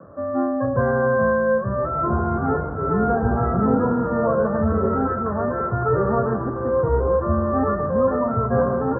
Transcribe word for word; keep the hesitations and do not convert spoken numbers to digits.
인간이 공동생활을 하는 데 필요한 대화를 획득하고 그 이용하려고 하는